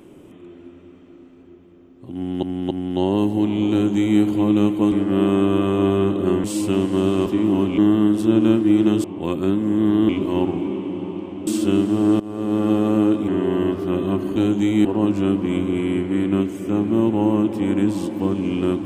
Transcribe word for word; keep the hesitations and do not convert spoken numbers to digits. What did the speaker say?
الله الذي خلق الماء السماء وأنزل من الأرض السماء فأخذ رج به من الثمرات رزقا لكم